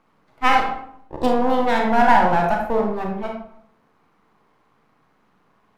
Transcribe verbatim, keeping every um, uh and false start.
ถ้าอิงมีงานเมื่อไหร่เราจะคืนเงินให้